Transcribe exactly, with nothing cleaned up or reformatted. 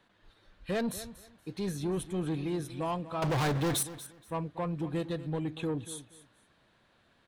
Hence, it is used to release long carbohydrates from conjugated molecules.